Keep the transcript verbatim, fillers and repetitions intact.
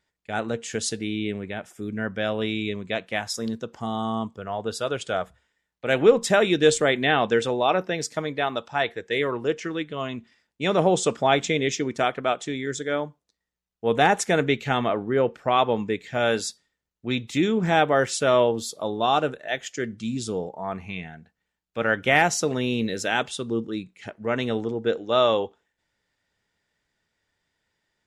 got electricity and we got food in our belly and we got gasoline at the pump and all this other stuff. But I will tell you this right now, there's a lot of things coming down the pike that they are literally going, you know, the whole supply chain issue we talked about two years ago? Well, that's going to become a real problem because we do have ourselves a lot of extra diesel on hand, but our gasoline is absolutely running a little bit low.